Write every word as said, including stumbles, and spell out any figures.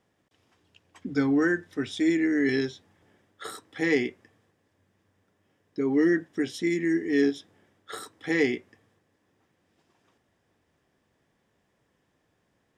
The word for cedar is chpeit. The word for cedar is chpeit.